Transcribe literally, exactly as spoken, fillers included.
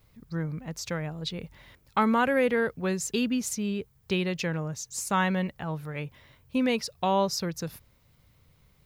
room at Storyology. Our moderator was A B C data journalist Simon Elvery. He makes all sorts of